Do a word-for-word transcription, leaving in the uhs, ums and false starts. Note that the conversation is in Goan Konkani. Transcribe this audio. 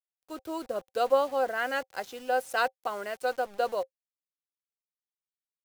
कुथूय धबधबो हो रानांत आशिल्लो सात पांवड्याचो धबधबो.